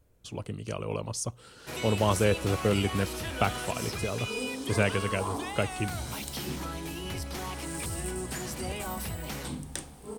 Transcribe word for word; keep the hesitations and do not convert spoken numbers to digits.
sullakin mikä oli olemassa. On vaan se, että sä pöllit ne backfilit sieltä. Ja sen jälkeen sä käytät kaikki